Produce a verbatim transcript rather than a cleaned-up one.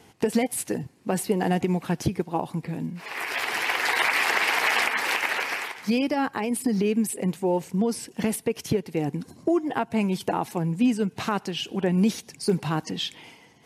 das Letzte, was wir in einer Demokratie gebrauchen können. Jeder einzelne Lebensentwurf muss respektiert werden, unabhängig davon, wie sympathisch oder nicht sympathisch.